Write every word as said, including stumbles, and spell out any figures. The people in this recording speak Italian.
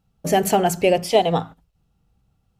senza una spiegazione, ma